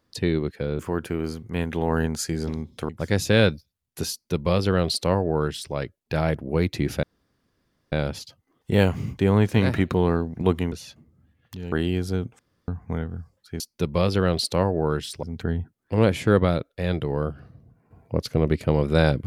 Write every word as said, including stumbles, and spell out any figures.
two because forward to is Mandalorian season three. Like I said, the the buzz around Star Wars like died way too fast. Yeah, the only thing eh. people are looking at yeah. three is it or whatever. The buzz around Star Wars season three. I'm not sure about Andor. What's going to become of that?